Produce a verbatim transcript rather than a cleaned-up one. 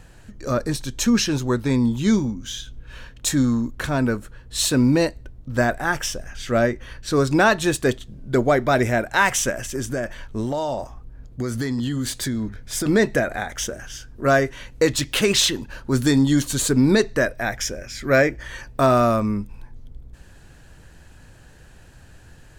Uh, institutions were then used to kind of cement that access, right? So it's not just that the white body had access, it's that law was then used to cement that access, right? Education was then used to cement that access, right? Um,